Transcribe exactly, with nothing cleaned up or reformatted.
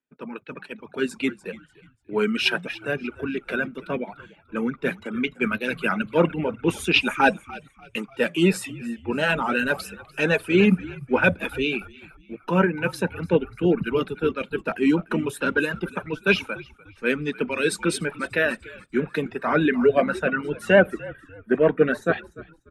انت مرتبك هيبقى كويس جدا، ومش هتحتاج لكل الكلام ده طبعا لو انت اهتميت بمجالك. يعني برضو ما تبصش لحد، انت قيس بناء على نفسك انا فين وهبقى فين، وقارن نفسك. انت دكتور دلوقتي تقدر تفتح، يمكن مستقبليا تفتح مستشفى، فاهمني، تبقى رئيس قسم في مكان، يمكن تتعلم لغه مثلا وتسافر، دي برضه نصيحتي.